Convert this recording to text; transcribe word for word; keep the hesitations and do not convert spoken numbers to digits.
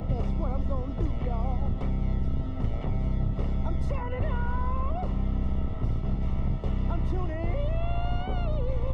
That's what I'm gonna do, y'all. I'm turning on. I'm tuning in.